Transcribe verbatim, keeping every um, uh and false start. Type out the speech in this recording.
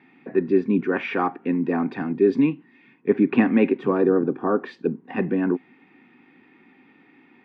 at the Disney Dress Shop in downtown Disney. If you can't make it to either of the parks, the headband